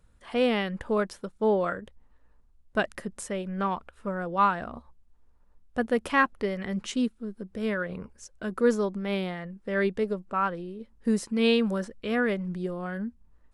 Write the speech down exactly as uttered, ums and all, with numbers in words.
hand towards the ford, but could say naught for a while. But the captain and chief of the Barings, a grizzled man, very big of body, whose name was Arinbjorn,